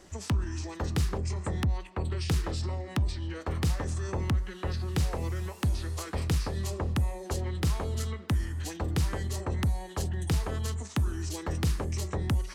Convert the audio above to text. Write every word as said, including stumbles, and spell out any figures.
For freeze when it's too tough for much, but that shit is slow motion, yeah. I feel like an astronaut in the ocean, like what you know about rolling down in the deep. When you ain't going on, you can call them in for freeze when it's too tough for much,